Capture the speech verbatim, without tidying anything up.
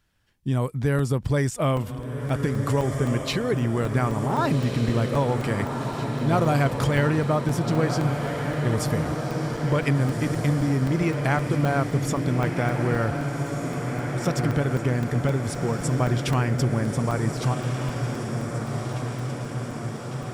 you know, there's a place of, I think, growth and maturity where down the line you can be like, oh, okay, now that I have clarity about this situation, it was fair. But in the, in the immediate aftermath of something like that, where it's such a competitive game, competitive sport, somebody's trying to win, somebody's trying...